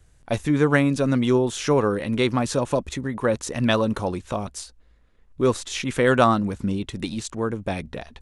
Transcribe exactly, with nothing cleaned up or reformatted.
I threw the reins on the mule's shoulder and gave myself up to regrets and melancholy thoughts, whilst she fared on with me to the eastward of Baghdad.